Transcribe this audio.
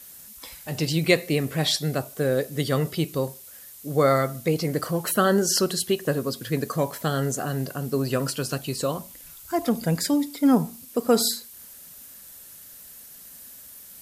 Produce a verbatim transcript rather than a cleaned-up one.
And did you get the impression that the, the young people were baiting the Cork fans, so to speak, that it was between the Cork fans and, and those youngsters that you saw? I don't think so, you know, because